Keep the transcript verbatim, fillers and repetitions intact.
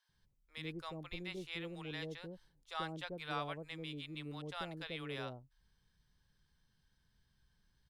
मेरी कंपनी दे शेयर मुल्लै च चानचक्क गिरावट ने मिगी निम्मो-झान करी ओड़ेआ।